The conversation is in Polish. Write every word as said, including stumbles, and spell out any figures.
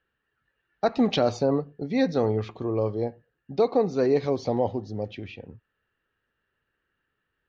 A tymczasem wiedzą już królowie, dokąd zajechał samochód z Maciusiem.